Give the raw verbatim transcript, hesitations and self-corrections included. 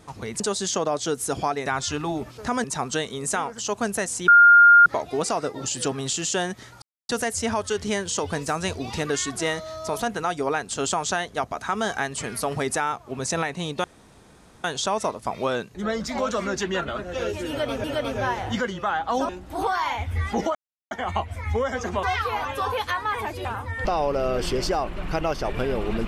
回就是受到这次花莲大湿路，他们强震影响，受困在西宝国小的五十九名师生。 就在七号这天，受困将近五天的时间，总算等到游览车上山，要把他们安全送回家。我们先来听一段稍早的访问。你们已经多久没有见面了？一个礼一个礼拜。一个礼拜啊？不会，不会啊，不会什么？昨天昨天阿嬷才去。到了学校看到小朋友，我们